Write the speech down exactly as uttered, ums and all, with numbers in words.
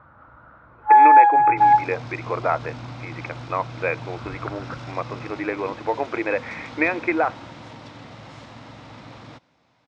Non è comprimibile, vi ricordate? Fisica, no? Cioè, così come un, un mattoncino di Lego non si può comprimere, neanche la